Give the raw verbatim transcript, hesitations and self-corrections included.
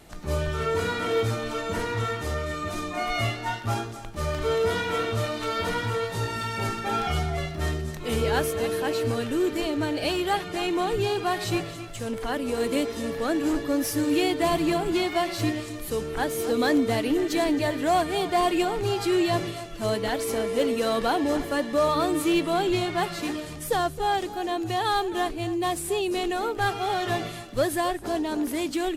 ای اسب خشم‌آلود من، ای رهپیمای وحشی، چون فریاد طوفان رو کن سوی دریای وحشی. صبح است و من در این جنگل راه دریا می جویم، تا در ساحل یابم الفت با آن زیبای وحشی. سفر کنم به همراه نسیم نوبهاران، گذر کنم ز جل